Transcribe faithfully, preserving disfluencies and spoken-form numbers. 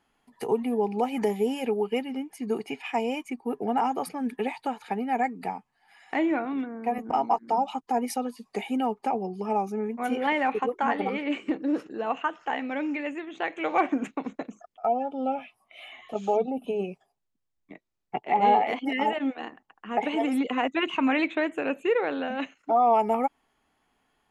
تقولي والله ده غير وغير اللي انت دقتيه في حياتك، و... وانا قاعده اصلا ريحته هتخليني ارجع. ايوه اه كانت بقى مقطعه ما... وحاطه عليه سلطه الطحينه وبتاع، والله العظيم يا بنتي والله لو خدت حط لقمه عليه من... ايه لو حط عليه مرنج لازم شكله برضه. اه والله. طب بقول لك ايه، انا إيه، احنا لازم. هتروحي احنا لسه، تقلي- هتروحي تحمري لك شويه صراصير ولا؟ اه انا هروح